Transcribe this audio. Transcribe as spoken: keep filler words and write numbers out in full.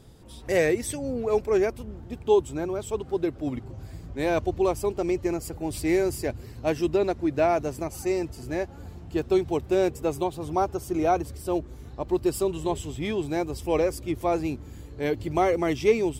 É, isso é um, é um projeto de todos, né? Não é só do poder público, né? A população também tendo essa consciência, ajudando a cuidar das nascentes, né? Que é tão importante, das nossas matas ciliares, que são a proteção dos nossos rios, né? Das florestas que fazem, é, que mar, margeiam